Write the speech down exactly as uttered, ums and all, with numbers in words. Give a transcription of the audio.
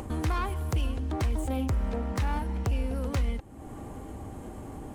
My feet, they say